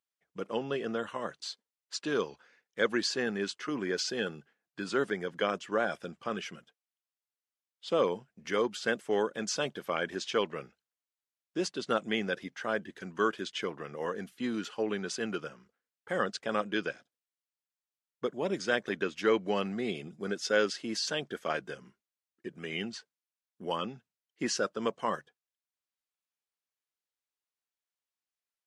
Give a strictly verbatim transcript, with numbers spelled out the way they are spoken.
but only in their hearts. Still, every sin is truly a sin, deserving of God's wrath and punishment. So, Job sent for and sanctified his children. This does not mean that he tried to convert his children or infuse holiness into them. Parents cannot do that. But what exactly does Job one mean when it says he sanctified them? It means, one, he set them apart.